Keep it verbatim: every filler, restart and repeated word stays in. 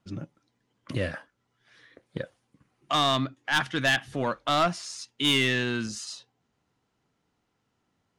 isn't it? Yeah. Yeah. Um, after that for us is